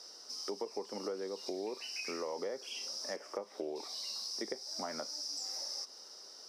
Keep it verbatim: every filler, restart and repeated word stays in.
तो ऊपर फोर से मल्टीप्लाई जाएगा फोर लॉग एक्स, एक्स का फोर, ठीक है, माइनस